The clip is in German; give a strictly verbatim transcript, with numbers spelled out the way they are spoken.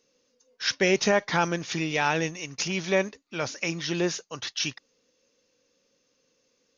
Später kamen Filialen in Cleveland, Los Angeles und Chicago.